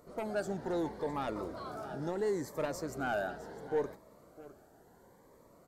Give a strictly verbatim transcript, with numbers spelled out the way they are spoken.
pongas un producto malo, no le disfraces nada, porque